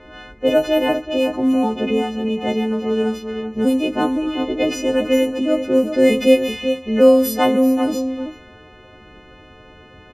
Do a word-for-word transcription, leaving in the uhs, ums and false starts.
Pero quedarse como autoridad sanitaria nosotros indicamos que el cierre preventivo producto de que los alumnos